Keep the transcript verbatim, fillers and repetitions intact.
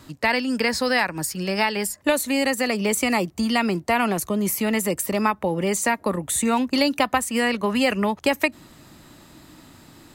evitar el ingreso de armas ilegales. Los líderes de la iglesia en Haití lamentaron las condiciones de extrema pobreza, corrupción y la incapacidad del gobierno que afectan